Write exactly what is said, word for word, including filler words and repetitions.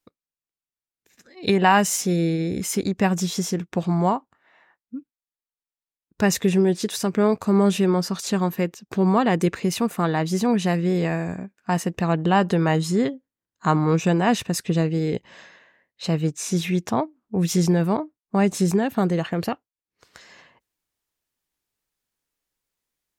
Et là, c'est c'est hyper difficile pour moi. Parce que je me dis tout simplement comment je vais m'en sortir, en fait. Pour moi, la dépression, enfin, la vision que j'avais euh, à cette période-là de ma vie, à mon jeune âge, parce que j'avais j'avais dix-huit ans ou dix-neuf ans. Ouais, dix-neuf, un délire comme ça.